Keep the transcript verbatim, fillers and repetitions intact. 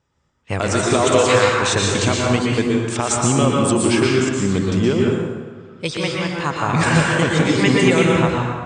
Ja, also ich glaube, ich habe mich mit fast niemandem so beschimpft wie mit dir. Ich mich mit Papa. Ich mit dir und Papa.